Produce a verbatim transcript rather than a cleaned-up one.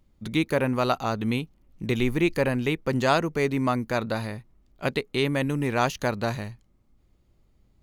ਕਰਨ ਵਾਲਾ ਆਦਮੀ ਡਿਲੀਵਰੀ ਕਰਨ ਲਈ ਪੰਜਾਹ ਰੁਪਏ ਦੀ ਮੰਗ ਕਰਦਾ ਹੈ ਅਤੇ ਇਹ ਮੈਨੂੰ ਨਿਰਾਸ਼ ਕਰਦਾ ਹੈ।